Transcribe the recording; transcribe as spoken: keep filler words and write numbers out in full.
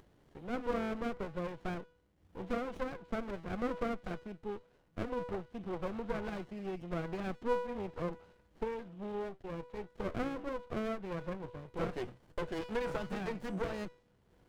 Remember, I'm not verified. Some of the American people, any people who are like they are posting it on Facebook or TikTok, almost all they are. Okay, okay, Minister,